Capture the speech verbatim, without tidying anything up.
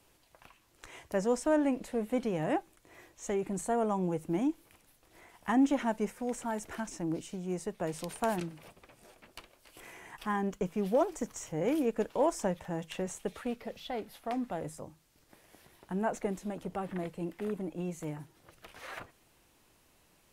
There's also a link to a video so you can sew along with me, and you have your full-size pattern which you use with Bozel foam. And if you wanted to, you could also purchase the pre-cut shapes from Bozel, and that's going to make your bag making even easier.